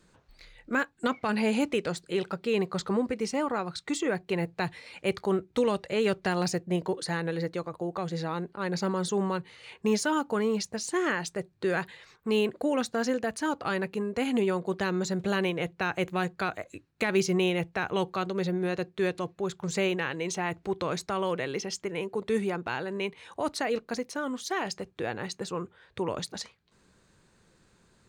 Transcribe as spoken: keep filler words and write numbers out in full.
Mä nappaan hei heti tuosta Ilkka kiinni, koska mun piti seuraavaksi kysyäkin, että, että kun tulot ei ole tällaiset niin kuin säännölliset, joka kuukausi saa aina saman summan, niin saako niistä säästettyä? Niin kuulostaa siltä, että sä oot ainakin tehnyt jonkun tämmöisen planin, että, että vaikka kävisi niin, että loukkaantumisen myötä työt loppuisi kun seinään, niin sä et putoisi taloudellisesti niin kuin tyhjän päälle. Niin oot sä Ilkka sit saanut säästettyä näistä sun tuloistasi?